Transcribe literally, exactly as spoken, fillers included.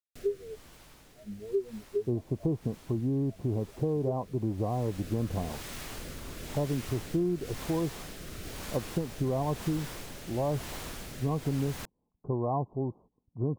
is sufficient for you to have carried out the desire of the Gentiles, having pursued a course of sensuality, lust, drunkenness, carousals, drinking